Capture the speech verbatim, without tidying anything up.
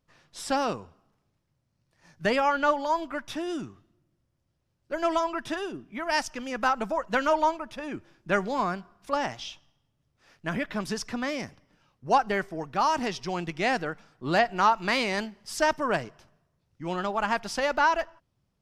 So, they are no longer two. They're no longer two. You're asking me about divorce. They're no longer two. They're one flesh. Now here comes His command. What therefore God has joined together, let not man separate. You want to know what I have to say about it?